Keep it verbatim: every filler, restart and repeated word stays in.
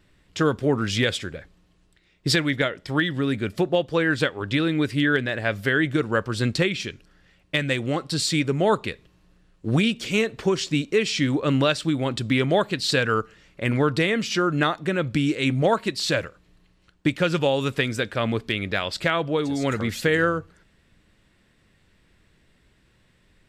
to reporters yesterday. He said, we've got three really good football players that we're dealing with here and that have very good representation, and they want to see the market. We can't push the issue unless we want to be a market setter, and we're damn sure not going to be a market setter because of all the things that come with being a Dallas Cowboy. Just we want to be fair.